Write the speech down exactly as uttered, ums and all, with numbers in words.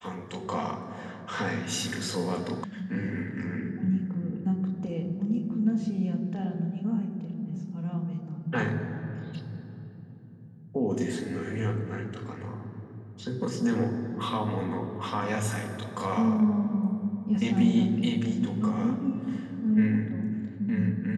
パンとか、はい、汁そばとか。うんうん。お肉なくて、お肉なしやったら何が入ってるんですか、ラーメンなんて。はい。そうですね。何や、何やったかな。それこそでも、葉物、葉野菜とあか、あ、野エビ、菜だけ。エビとあ、エか、ビ。なうん、るほど。うん。うんうん